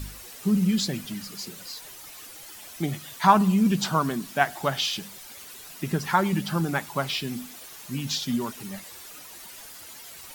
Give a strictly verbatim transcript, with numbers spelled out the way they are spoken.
Who do you say Jesus is? I mean, how do you determine that question? Because how you determine that question leads to your connectedness.